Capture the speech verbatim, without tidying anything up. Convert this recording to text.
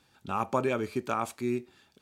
nápady a vychytávky,